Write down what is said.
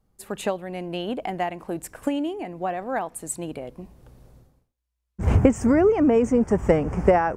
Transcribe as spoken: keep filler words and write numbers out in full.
for children in need, and that includes cleaning and whatever else is needed. It's really amazing to think that